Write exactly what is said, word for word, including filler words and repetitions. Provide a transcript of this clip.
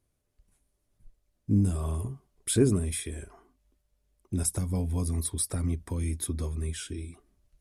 No, przyznaj się — nastawał, wodząc ustami po jej cudownej szyi.